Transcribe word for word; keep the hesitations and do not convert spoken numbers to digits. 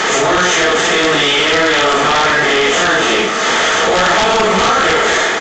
worshipped in the area of modern-day Turkey, or held markets